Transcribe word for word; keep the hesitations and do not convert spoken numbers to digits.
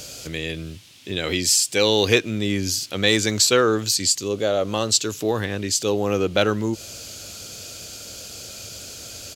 I mean, you know, he's still hitting these amazing serves. He's still got a monster forehand. He's still one of the better moves.